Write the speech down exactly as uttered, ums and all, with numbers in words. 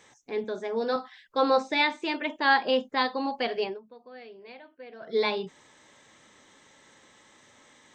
Entonces uno, como sea, siempre está, está como perdiendo un poco de dinero, pero la